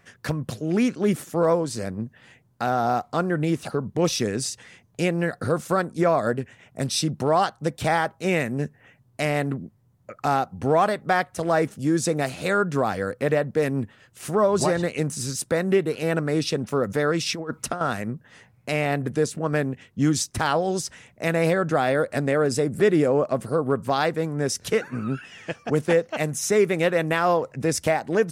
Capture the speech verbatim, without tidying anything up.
completely frozen uh, underneath her bushes in her front yard, and she brought the cat in and uh, brought it back to life using a hairdryer. It had been frozen what? in suspended animation for a very short time, and this woman used towels and a hairdryer, and there is a video of her reviving this kitten with it and saving it, and now this cat lives